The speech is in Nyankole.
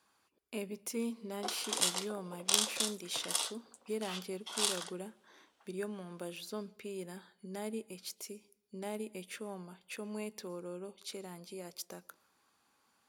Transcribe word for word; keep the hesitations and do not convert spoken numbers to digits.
Ebiti narishi ebyoma by'enshonda ishatu by'erangi erikwiragura biri omu mbaju z'omupiira nari ekiti nari ekyoma ky'omwetorooro ky'erangi ya kitaka.